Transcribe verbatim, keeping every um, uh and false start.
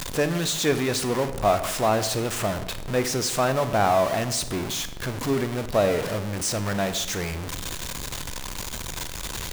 Then mischievous little Puck flies to the front, makes his final bow and speech, concluding the play of Midsummer Night's Dream.